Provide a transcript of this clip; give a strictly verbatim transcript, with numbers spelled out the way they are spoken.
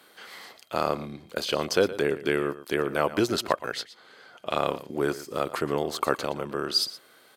Um, as John said, they're they're they're now business partners uh, with uh, criminals, cartel members,